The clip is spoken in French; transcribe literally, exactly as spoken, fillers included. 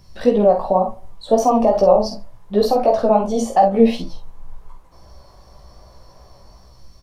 près de la Croix, soixante-quatorze, deux cent quatre-vingt-dix à Bluffy.